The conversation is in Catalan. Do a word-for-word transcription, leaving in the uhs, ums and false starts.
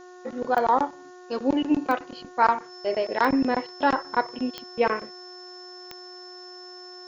jugadors que vulguin participar-se de Gran Mestre a principiant.